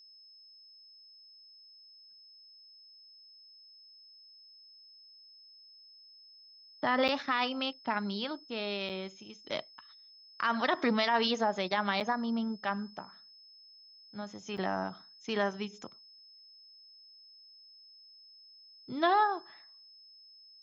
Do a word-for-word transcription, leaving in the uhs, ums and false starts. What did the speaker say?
Sale Jaime Camil, que sí, se- Amor a primera vista se llama, esa a mí me encanta. No sé si la, si la has visto. No,